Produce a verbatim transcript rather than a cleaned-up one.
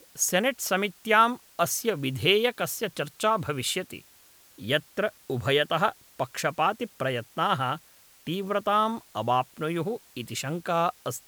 सेनेट्समित्याम् अस्य विधेयकस्य चर्चा भविष्यति, यत्र उभयतः पक्षपातिप्रयत्नाः तीव्रताम् अवाप्नुयुः इति शङ्का अस्ति।